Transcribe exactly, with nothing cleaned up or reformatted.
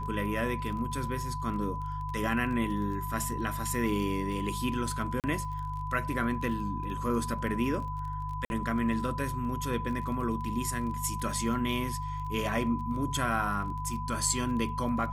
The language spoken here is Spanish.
particularidad de que muchas veces cuando te ganan el fase, la fase de, de elegir los campeones, prácticamente el, el juego está perdido. Pero en cambio en el Dota es mucho, depende cómo lo utilizan, situaciones, eh, hay mucha situación de comeback